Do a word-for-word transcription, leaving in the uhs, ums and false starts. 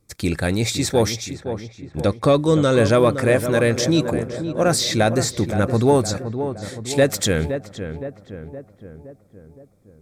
Kilka nieścisłości. Do kogo należała krew na ręczniku oraz ślady stóp na podłodze? Śledczy